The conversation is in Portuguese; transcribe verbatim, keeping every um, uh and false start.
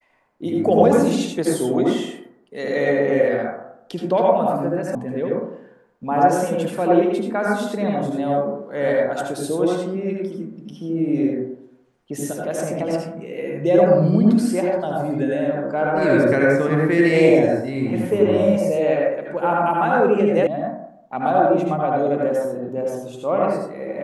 E como existem pessoas é, que tocam a vida dessa, entendeu? Mas assim, eu te falei de casos extremos, né? É, as pessoas que, que, que, que, são, que, assim, que elas deram muito certo na vida, né? O cara, Sim, os caras são referências. É, referência, é, a, a maioria delas, né? A maioria esmagadora dessa, dessas histórias é,